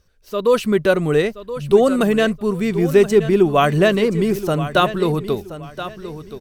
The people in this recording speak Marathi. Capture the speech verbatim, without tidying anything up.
सदोष मीटरमुळे दोन महिन्यांपूर्वी विजेचे बिल वाढल्याने मी संतापलो होतो.